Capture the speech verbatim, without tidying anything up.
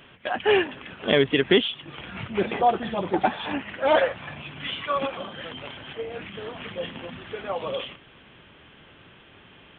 Yeah, we see the fish. Yes, got a fish, got a fish.